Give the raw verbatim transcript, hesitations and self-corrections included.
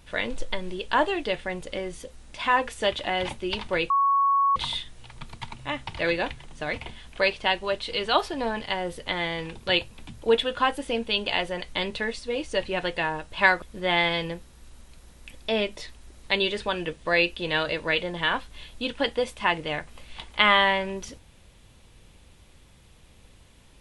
different. And the other difference is tags such as the brake, which, ah, there we go, sorry, brake tag, which is also known as an, like, which would cause the same thing as an enter space. So if you have like a paragraph, then it, and you just wanted to break, you know, it right in half, you'd put this tag there. And